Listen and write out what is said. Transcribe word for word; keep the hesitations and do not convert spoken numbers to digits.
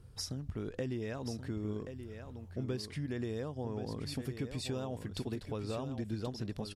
simple L et R, donc, euh, L et R, donc on bascule L et R, on bascule si on fait que appuyer sur R on fait le tour des trois armes, des deux armes ça dépend si